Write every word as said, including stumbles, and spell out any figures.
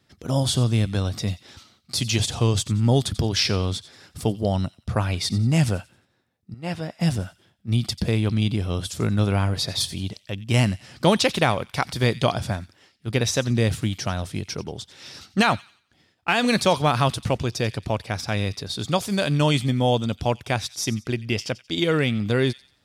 but also the ability to just host multiple shows for one price. Never, never, ever need to pay your media host for another R S S feed again. Go and check it out at captivate dot f m. You'll get a seven-day free trial for your troubles. Now, I am going to talk about how to properly take a podcast hiatus. There's nothing that annoys me more than a podcast simply disappearing. There is